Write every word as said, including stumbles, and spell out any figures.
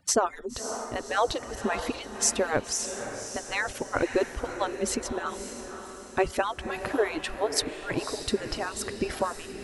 disarmed, and mounted with my feet in the stirrups, and therefore a good pull on Missy's mouth, I found my courage once more equal to the task before me.